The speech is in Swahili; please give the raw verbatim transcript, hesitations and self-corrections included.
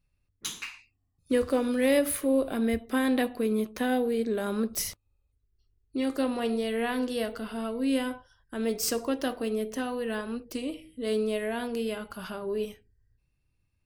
Nyoka mrefu amepanda kwenye tawi la mti. Nyoka mwenye rangi ya kahawia amejisokota kwenye tawi la mti lenye rangi ya kahawia.